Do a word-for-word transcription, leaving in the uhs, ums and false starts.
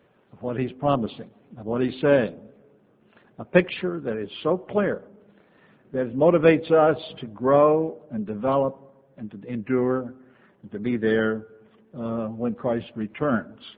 of what he's promising, of what he's saying. A picture that is so clear that it motivates us to grow and develop and to endure and to be there uh, when Christ returns.